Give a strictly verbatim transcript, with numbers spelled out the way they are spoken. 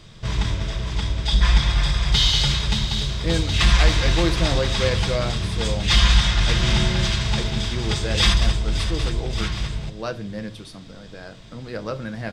And I, I've always kind of liked Bradshaw, so I can, I can deal with that intense, but it feels like over eleven minutes or something like that. Yeah, eleven and a half